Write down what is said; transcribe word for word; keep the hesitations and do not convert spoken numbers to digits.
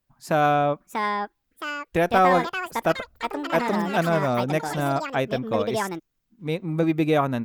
sa sa tinatawag, atong, atong ano, no, next na item ko is may mabibigay ako ng